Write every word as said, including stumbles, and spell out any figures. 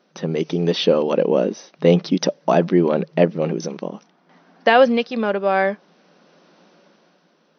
to making the show what it was. Thank you to everyone, everyone who was involved. That was Nikki Motobar.